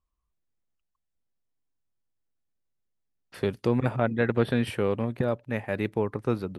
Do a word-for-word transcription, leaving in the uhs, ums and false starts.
फिर तो मैं हंड्रेड परसेंट श्योर हूँ कि आपने हैरी पॉटर तो जरूर